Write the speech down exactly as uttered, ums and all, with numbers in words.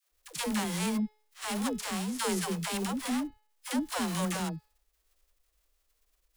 Trên bàn lên, hái một trái rồi dùng tay bóp nát, rắc vào màu đỏ.